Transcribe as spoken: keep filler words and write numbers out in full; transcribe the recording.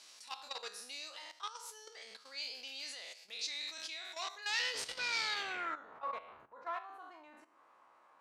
talk about what's new and awesome in Korean indie music. Make sure you click here for playlist. Okay, we're trying out something new today.